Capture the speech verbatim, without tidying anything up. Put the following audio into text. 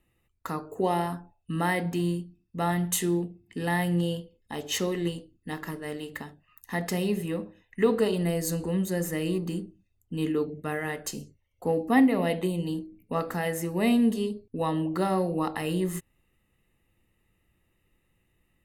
Kakwa, Madi, Bantu, Langi, Acholi na kadhalika. Hata hivyo, lugha inayozungumzwa zaidi ni Lugbarati. Kwa upande wa dini, wakazi wengi wa mgao wa Aivu